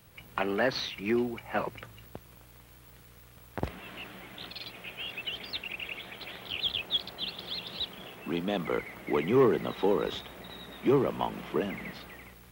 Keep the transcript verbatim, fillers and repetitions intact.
unless you help. Remember, when you're in the forest, you're among friends.